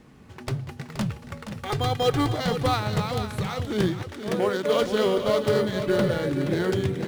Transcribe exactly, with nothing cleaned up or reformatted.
ọmọ ọmọdún mẹ́fà làwọn sábì orin tó ṣe òótọ́ tó mi délẹ̀ ìlérí.